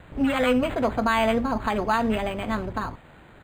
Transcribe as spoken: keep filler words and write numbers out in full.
มีอะไรไม่สะดวกสบายอะไรหรือเปล่าคะหรือว่ามีอะไรแนะนำหรือเปล่า